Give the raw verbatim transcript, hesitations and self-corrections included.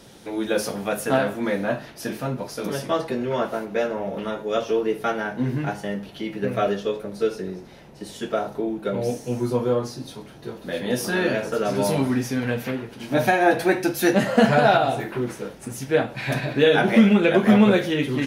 Oui, là, sur votre site ouais. à vous maintenant. C'est le fun pour ça aussi. Je pense que nous, en tant que band, on, on encourage toujours les fans à, mm-hmm. à s'impliquer et de mm-hmm. faire des choses comme ça. C'est super cool. Comme on, on vous enverra le site sur Twitter. Ben, bien sûr. De toute façon, on va vous laisser même la feuille. Je vais faire un tweet tout de suite. C'est cool ça. C'est super. Il y a beaucoup de monde, il y a beaucoup de monde là qui, qui,